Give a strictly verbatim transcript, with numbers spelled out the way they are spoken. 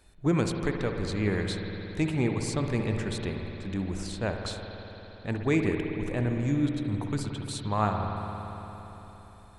Wemyss pricked up his ears, thinking it was something interesting to do with sex, and waited with an amused, inquisitive smile.